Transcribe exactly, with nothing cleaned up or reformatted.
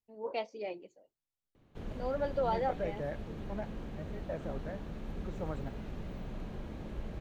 वो कैसे आएंगे सर? नॉर्मल तो आ नहीं, पता जाते है क्या हैं। है उसको ना, ऐसे ऐसा होता है, कुछ समझना